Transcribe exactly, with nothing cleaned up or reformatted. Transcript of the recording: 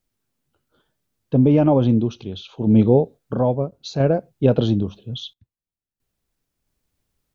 També hi ha noves indústries: formigó, roba, cera i altres indústries.